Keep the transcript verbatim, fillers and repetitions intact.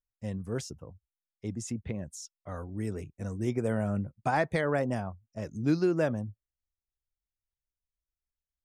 and versatile. A B C pants are really in a league of their own. Buy a pair right now at Lululemon